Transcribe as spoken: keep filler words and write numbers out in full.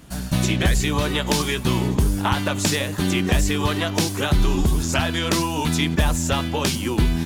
Тебя сегодня уведу ото всех, тебя сегодня украду, заберу тебя с собою